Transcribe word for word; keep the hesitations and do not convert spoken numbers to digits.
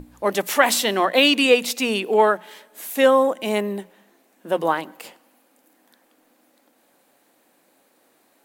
or depression or A D H D or fill in the blank.